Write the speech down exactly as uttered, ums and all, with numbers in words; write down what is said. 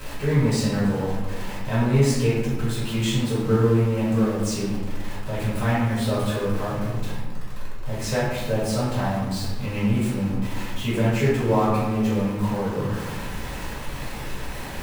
During this interval, Emily escaped the persecutions of Bertolini and Verezzi by confining herself to her apartment, except that sometimes, in an evening, she ventured to walk in the adjoining corridor.